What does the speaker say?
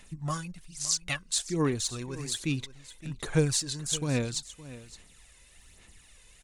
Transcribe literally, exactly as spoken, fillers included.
He'd mind if he stamps furiously with his feet and curses and swears.